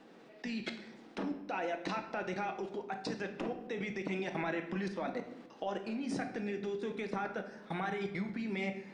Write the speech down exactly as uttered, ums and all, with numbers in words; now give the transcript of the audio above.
ठोकता या ठाकता देखा, उसको अच्छे से ठोकते भी दिखेंगे हमारे पुलिस वाले। और इन्हीं सख्त निर्देशों के साथ हमारे यूपी में